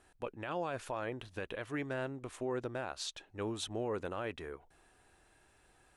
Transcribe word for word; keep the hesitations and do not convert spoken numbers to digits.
But now I find that every man before the mast knows more than I do.